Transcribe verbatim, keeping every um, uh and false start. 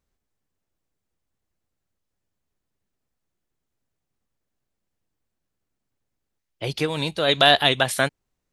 Ay, qué bonito, hay, ba- hay bastante.